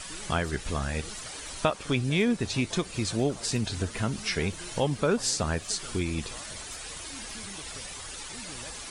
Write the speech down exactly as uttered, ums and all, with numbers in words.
I replied. But we knew that he took his walks into the country on both sides Tweed.